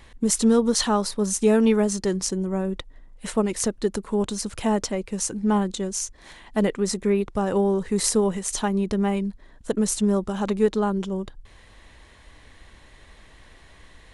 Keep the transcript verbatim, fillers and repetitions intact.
Mister Milbur's house was the only residence in the road, if one accepted the quarters of caretakers and managers, and it was agreed by all who saw his tiny domain that Mister Milbur had a good landlord.